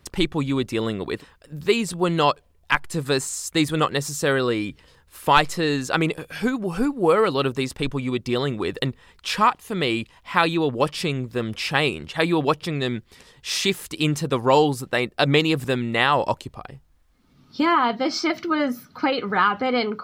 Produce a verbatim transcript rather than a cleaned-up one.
people you were dealing with, these were not activists, these were not necessarily fighters. I mean, who who were a lot of these people you were dealing with? And chart for me how you were watching them change, how you were watching them shift into the roles that they, many of them now occupy. Yeah, the shift was quite rapid and